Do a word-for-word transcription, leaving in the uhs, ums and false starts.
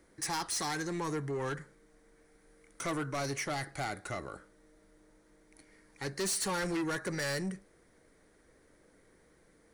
top side of the motherboard covered by the trackpad cover. At this time, we recommend